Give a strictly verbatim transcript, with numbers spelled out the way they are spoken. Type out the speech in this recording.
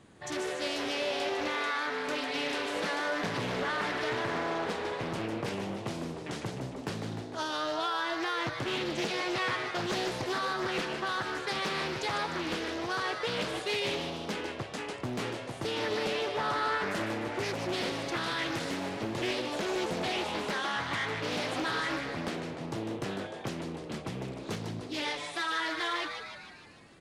Yes, I